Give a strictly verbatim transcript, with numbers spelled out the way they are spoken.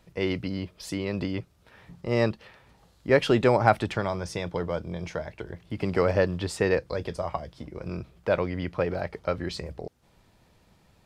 A, B, C, and D. And you actually don't have to turn on the sampler button in Traktor. You can go ahead and just hit it like it's a hotkey, and that'll give you playback of your sample.